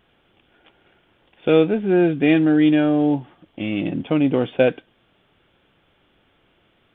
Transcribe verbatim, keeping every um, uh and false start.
So this is Dan Marino and Tony Dorsett